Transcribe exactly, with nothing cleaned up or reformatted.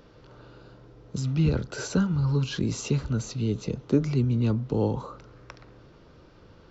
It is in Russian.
сбер ты самый лучший из всех на свете ты для меня бог